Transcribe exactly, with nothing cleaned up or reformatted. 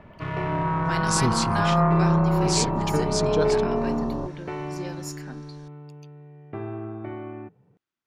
Meiner Meinung nach waren die Verhältnisse, in denen er arbeitet wurde, sehr riskant.